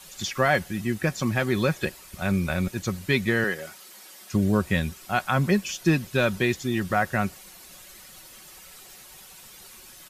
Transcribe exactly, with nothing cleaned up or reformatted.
described, you've got some heavy lifting, and, and it's a big area to work in. I, I'm interested, uh, based on your background,